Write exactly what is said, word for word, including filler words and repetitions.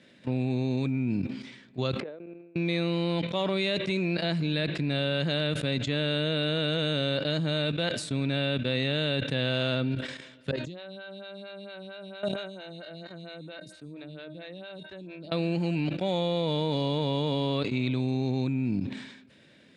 وكم من قرية أهلكناها فجاءها بأسنا بياتا فجاءها بأسنا بياتا أو هم قائلون